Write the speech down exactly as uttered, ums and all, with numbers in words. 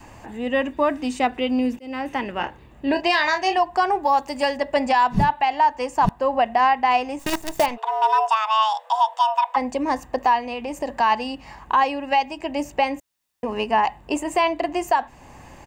Bureau report दिशा update news के नाल धन्यवाद। लुधियाना के लोगों को बहुत जल्द पंजाब का पहला ते सब तो वड्डा डायलिसिस सेंटर मिलण जा रहा है। यह केंद्र पंचम हस्पताल नेड़े सरकारी आयुर्वैदिक डिस्पेंसरी होवेगा। इस सेंटर की सब